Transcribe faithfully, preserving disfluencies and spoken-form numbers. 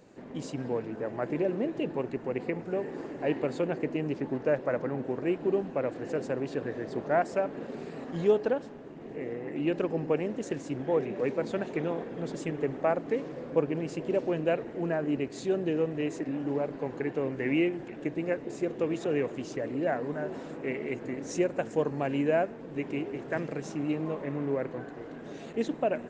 y simbólica. Materialmente porque, por ejemplo, hay personas que tienen dificultades para poner un currículum, para ofrecer servicios desde su casa, y otras, eh, y otro componente es el simbólico. Hay personas que no, no se sienten parte porque ni siquiera pueden dar una dirección de dónde es el lugar concreto donde viven, que, que tenga cierto viso de oficialidad, una eh, este, cierta formalidad de que están residiendo en un lugar concreto. Eso para,